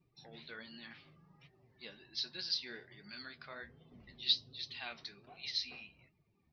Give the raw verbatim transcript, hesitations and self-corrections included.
holder in there. Yeah, so this is your your memory card. You just just have to. You see